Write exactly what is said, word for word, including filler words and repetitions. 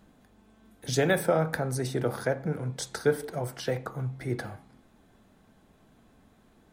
Jennifer kann sich jedoch retten und trifft auf Jack und Peter.